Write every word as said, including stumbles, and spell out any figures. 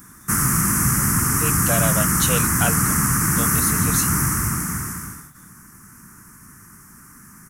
de Carabanchel Alto, donde se ejercita.